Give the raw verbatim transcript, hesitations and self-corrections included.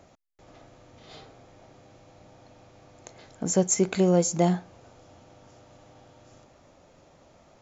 зациклилась да